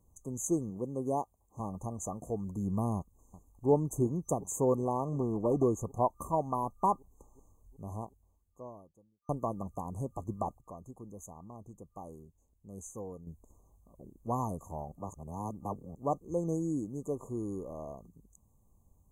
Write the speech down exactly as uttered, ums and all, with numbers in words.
distancing เว้นระยะห่างทางสังคมดีมากรวมถึงจัดโซนล้างมือไว้โดยเฉพาะเข้ามาปั๊บนะฮะก็จะมีขั้นตอนต่างๆให้ปฏิบัติก่อนที่คุณจะสามารถที่จะไปในโซนไหว้ของบักนะวัดเล่งในนี่ก็คือ